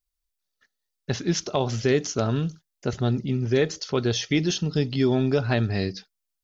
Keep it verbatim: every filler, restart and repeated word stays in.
Es ist auch seltsam, dass man ihn selbst vor der schwedischen Regierung geheim hält.